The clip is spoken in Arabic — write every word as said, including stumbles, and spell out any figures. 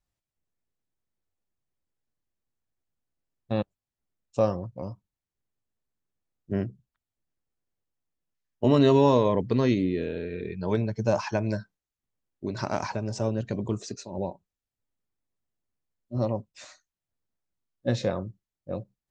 مم. فاهمك اه. مم. عموما يابا ربنا ي- ينولنا كده احلامنا، ونحقق احلامنا سوا ونركب الجولف ستة مع بعض. يا رب. ماشي يا عم. يلا.